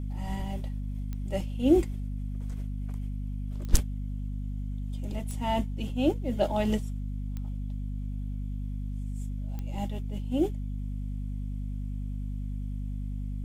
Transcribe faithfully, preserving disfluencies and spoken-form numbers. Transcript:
add the hing. Okay, let's add the hing. The oil is hot. So I added the hing.